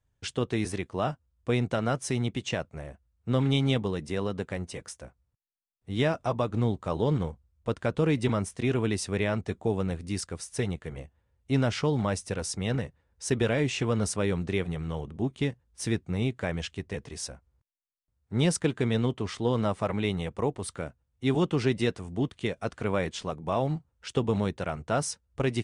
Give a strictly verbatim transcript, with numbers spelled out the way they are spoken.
Что-то изрекла, по интонации непечатная, но мне не было дела до контекста. Я обогнул колонну, под которой демонстрировались варианты кованых дисков с ценниками, и нашел мастера смены, собирающего на своем древнем ноутбуке цветные камешки Тетриса. Несколько минут ушло на оформление пропуска, и вот уже дед в будке открывает шлагбаум, чтобы мой тарантас продефилировал